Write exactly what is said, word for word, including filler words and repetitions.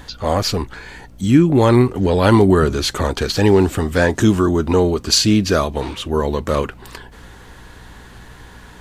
Awesome. You won, well, I'm aware of this contest. Anyone from Vancouver would know what the Seeds albums were all about.